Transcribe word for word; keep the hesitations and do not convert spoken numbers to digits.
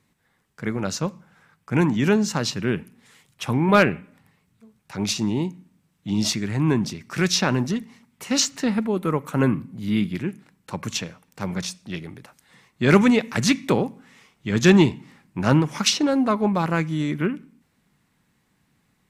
그리고 나서 그는 이런 사실을 정말 당신이 인식을 했는지 그렇지 않은지 테스트해 보도록 하는 이 얘기를 덧붙여요. 다음과 같이 얘기합니다. 여러분이 아직도 여전히 난 확신한다고 말하기를